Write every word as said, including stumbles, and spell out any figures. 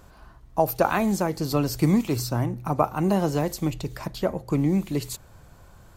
Auf der einen Seite soll es gemütlich sein, aber andererseits möchte Katja auch genügend Licht.